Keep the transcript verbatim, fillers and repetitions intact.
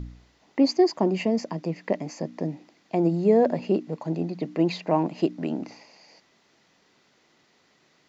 business conditions are difficult and uncertain and the year ahead will continue to bring strong headwinds